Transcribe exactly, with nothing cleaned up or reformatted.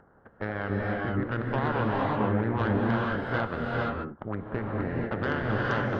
And if you can follow me when we were in seven, seven, we think we a very impressive